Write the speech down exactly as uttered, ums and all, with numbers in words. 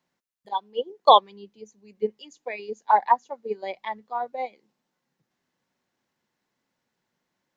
The main communities within East Ferris are Astroville and Corbel.